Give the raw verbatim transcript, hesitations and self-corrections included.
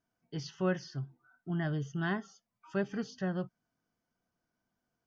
esfuerzo, una vez más, fue frustrado.